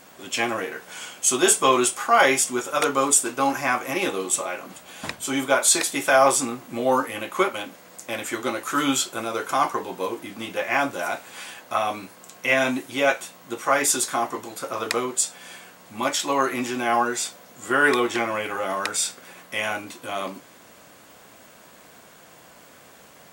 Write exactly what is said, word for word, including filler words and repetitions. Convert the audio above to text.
the generator. So this boat is priced with other boats that don't have any of those items. So you've got sixty thousand dollars more in equipment, and if you're going to cruise another comparable boat, you'd need to add that. Um, and yet the price is comparable to other boats. Much lower engine hours, very low generator hours, and um,